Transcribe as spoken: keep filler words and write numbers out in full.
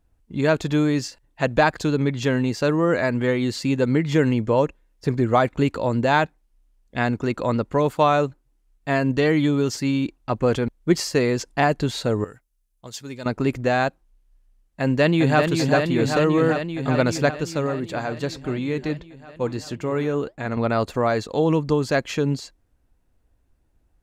you have to do is head back to the Midjourney server, and where you see the Midjourney bot, simply right click on that and click on the profile, and there you will see a button which says add to server. I'm simply gonna click that, and then you and have then to you select have, your server. Have, I'm gonna select the server which I have just created for this tutorial, and I'm gonna authorize all of those actions.